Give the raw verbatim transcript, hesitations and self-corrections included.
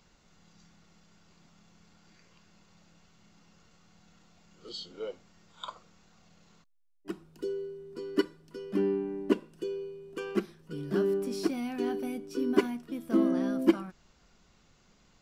十任。We love to share our Vegemite with all our foreign.